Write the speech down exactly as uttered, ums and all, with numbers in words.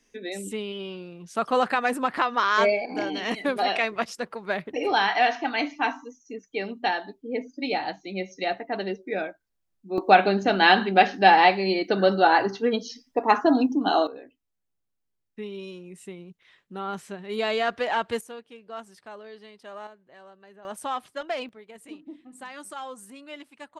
vivendo. Sim, só colocar mais uma camada, é, né? Ficar embaixo da coberta. Sei lá, eu acho que é mais fácil se esquentar do que resfriar, assim. Resfriar tá cada vez pior. Com o ar-condicionado embaixo da água e tomando água, tipo, a gente fica, passa muito mal, velho. Sim, sim. Nossa, e aí a, pe- a pessoa que gosta de calor, gente, ela, ela, mas ela sofre também, porque assim, sai um solzinho e ele fica